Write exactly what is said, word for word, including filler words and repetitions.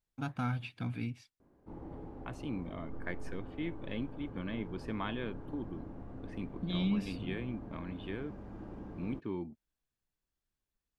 da tarde, talvez. Assim, a kitesurf é incrível, né? E você malha tudo, assim, porque é uma Isso. energia, é uma energia muito